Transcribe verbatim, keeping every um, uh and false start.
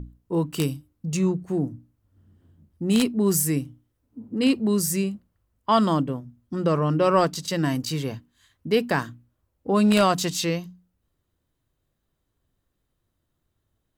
òkè dị ukwuu n'ikpụzi n'ikpụzi ọnọdụ ndọrọ ndọrọ ọchịchị Naịjirịa dịka onye ọchịchị